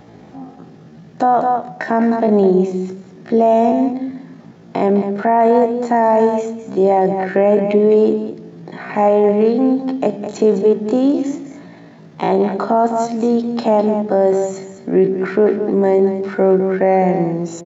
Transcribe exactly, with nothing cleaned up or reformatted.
top companies plan and prioritize their graduate hiring activities and costly campus recruitment programs.